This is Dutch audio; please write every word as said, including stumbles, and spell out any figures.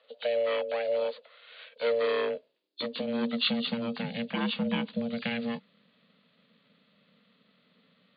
meteen uh, bij was. En, uh, en toen had ik zoiets van, oké, okay, in plaats van dat moet ik even